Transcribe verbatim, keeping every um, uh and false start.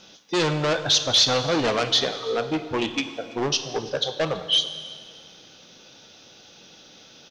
tenen una especial rellevància en l'àmbit polític d'ambdues comunitats autònomes.